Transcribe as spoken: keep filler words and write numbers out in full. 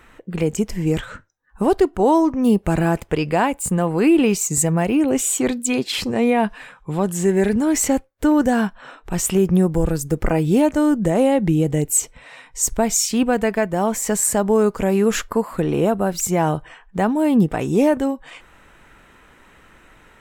глядит вверх. Вот и полдни, пора отпрягать, но вылезь, заморилась сердечная. Вот завернусь оттуда, последнюю борозду проеду, да и обедать. Спасибо, догадался, с собою краюшку хлеба взял. Домой не поеду.